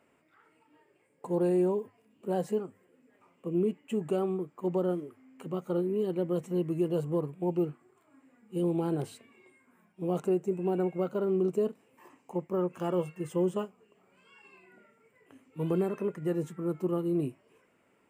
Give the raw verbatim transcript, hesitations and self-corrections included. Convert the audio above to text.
Koreo berhasil. Pemicu gam kobaran kebakaran ini adalah berasal dari bagian dashboard mobil yang memanas. Mewakili tim pemadam kebakaran militer, Kopral Carlos de Souza membenarkan kejadian supernatural ini.